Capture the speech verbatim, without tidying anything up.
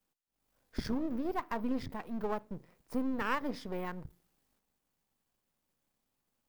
Schon wieder ein Wilschka im Garten, zu narrisch werden.